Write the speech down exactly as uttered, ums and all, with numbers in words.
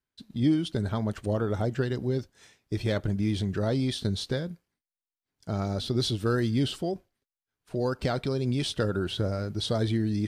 used and how much water to hydrate it with if you happen to be using dry yeast instead. Uh, so this is very useful for calculating yeast starters, uh, the size of your yeast